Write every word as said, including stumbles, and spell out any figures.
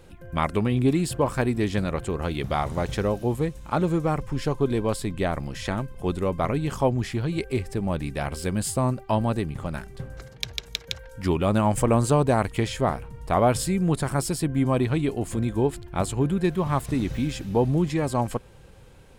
مردم انگلیس با خرید ژنراتورهای برق و چراغ‌قوه علاوه بر پوشاک و لباس گرم و شم، خود را برای خاموشی‌های احتمالی در زمستان آماده می‌کنند. جولان آنفولانزا در کشور. تبرسی متخصص بیماری‌های عفونی گفت از حدود دو هفته پیش با موجی از آنفولانزا